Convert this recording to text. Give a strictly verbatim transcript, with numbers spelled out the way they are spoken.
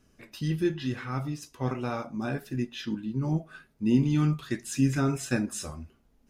Efektive ĝi havis por la malfeliĉulino neniun precizan sencon.